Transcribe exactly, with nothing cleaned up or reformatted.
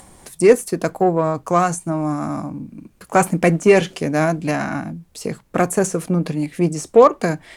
в детстве такого классного, классной поддержки, да, для всех процессов внутренних в виде спорта.